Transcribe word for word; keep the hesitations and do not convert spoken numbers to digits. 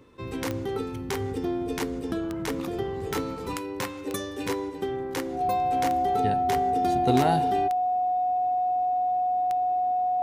Ya, setelah